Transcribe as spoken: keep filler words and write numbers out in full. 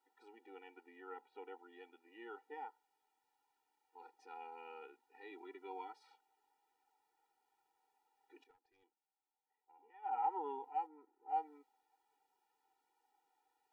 because we do an end of the year episode every end of the year. Yeah. But, uh, hey, way to go, us. Good job, team. Um, yeah, I'm a little, I'm, I'm,